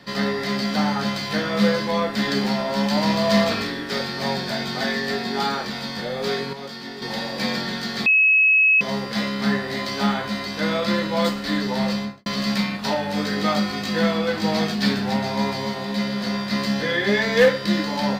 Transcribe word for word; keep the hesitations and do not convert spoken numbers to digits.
If you want